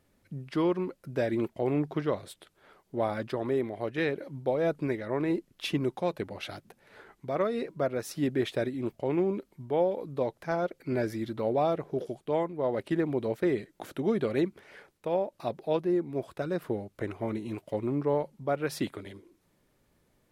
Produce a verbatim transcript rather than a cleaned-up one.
جرم در این قانون کجاست و جامعه مهاجر باید نگران چی نکات باشد؟ برای بررسی بیشتر این قانون با دکتر نظیر داور، حقوقدان و وکیل مدافع گفتگوی داریم تا ابعاد مختلف و پنهان این قانون را بررسی کنیم.